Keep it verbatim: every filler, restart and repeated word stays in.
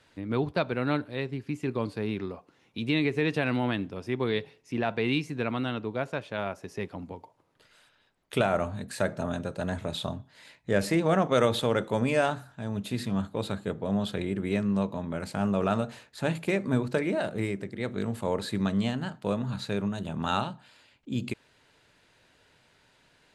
Eh, me gusta, pero no es difícil conseguirlo. Y tiene que ser hecha en el momento, ¿sí? Porque si la pedís y te la mandan a tu casa, ya se seca un poco. Claro, exactamente, tenés razón. Y así, bueno, pero sobre comida hay muchísimas cosas que podemos seguir viendo, conversando, hablando. ¿Sabes qué? Me gustaría, y te quería pedir un favor, si mañana podemos hacer una llamada y que